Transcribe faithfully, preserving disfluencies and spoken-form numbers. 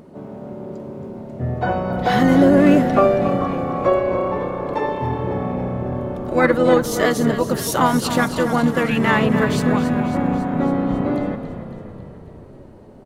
Hallelujah. The word of the Lord says in the book of Psalms, chapter one thirty-nine, verse one.